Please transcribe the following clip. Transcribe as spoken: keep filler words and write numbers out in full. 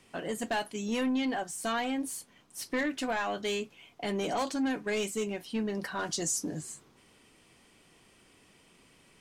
is about the union of science, spirituality, and the ultimate raising of human consciousness.